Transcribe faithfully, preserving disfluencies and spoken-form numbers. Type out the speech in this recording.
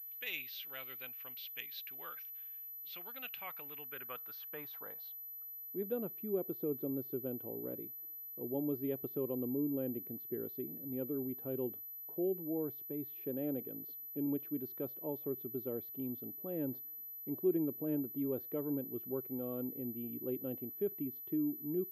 space rather than from space to Earth. So we're going to talk a little bit about the space race. We've done a few episodes on this event already. Uh, one was the episode on the moon landing conspiracy, and the other we titled Cold War Space Shenanigans, in which we discussed all sorts of bizarre schemes and plans, including the plan that the U S government was working on in the late nineteen fifties to nuke